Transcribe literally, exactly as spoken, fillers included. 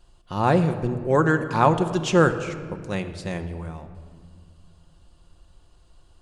I have been ordered out of the church, proclaimed Samuel.